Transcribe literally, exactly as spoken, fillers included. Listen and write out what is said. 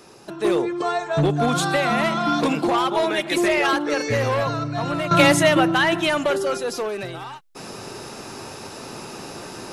हो वो पूछते हैं तुम ख्वाबों में किसे याद करते हो, हम उन्हें कैसे बताएं कि हम बरसों से सोए नहीं।